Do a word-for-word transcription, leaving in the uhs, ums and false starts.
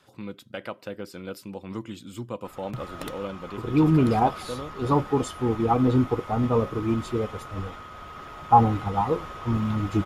mit Backup-Tackles in den letzten Wochen wirklich super performt, also die O-Line war definitiv humillats és el curs fluvial més important de la província de Castelló, tant en cabal com en longitudinal.